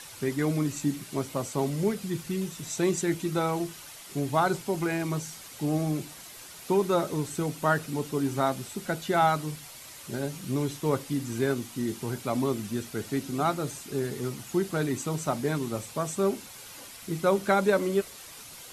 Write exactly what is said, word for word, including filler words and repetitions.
Peguei um município com uma situação muito difícil, sem certidão, com vários problemas, com todo o seu parque motorizado sucateado, né? Não estou aqui dizendo que estou reclamando de ex-prefeito, nada, eu fui para a eleição sabendo da situação, então cabe a mim